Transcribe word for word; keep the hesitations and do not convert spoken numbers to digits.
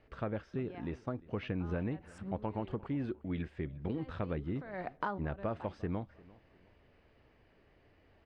traverser les cinq prochaines années en tant qu'entreprise où il fait bon travailler, il n'a pas forcément